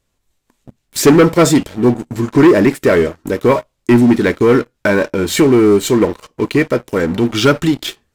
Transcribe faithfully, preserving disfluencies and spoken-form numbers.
c'est le même principe. Donc, vous le collez à l'extérieur, d'accord? Et vous mettez la colle à la, euh, sur le sur l'encre. Ok, pas de problème. Donc, j'applique